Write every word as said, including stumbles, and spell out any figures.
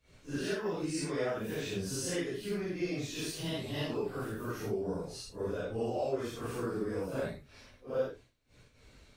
The general easy way out in fiction is to say that human beings just can't handle perfect virtual worlds, or that we'll always prefer the real thing. But